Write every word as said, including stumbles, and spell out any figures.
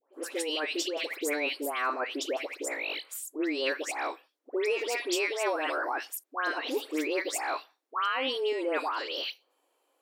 which is my P D F experience now, my P D F experience three years ago. Three years ago, two years ago, whatever it was. Wow, I think three years ago. I knew nobody.